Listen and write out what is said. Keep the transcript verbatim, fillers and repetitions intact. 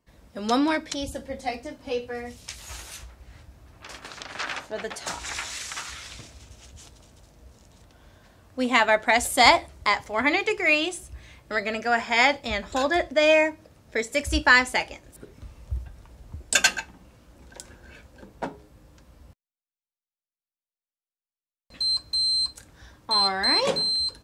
And one more piece of protective paper for the top. We have our press set at four hundred degrees, and we're going to go ahead and hold it there for sixty-five seconds. All right,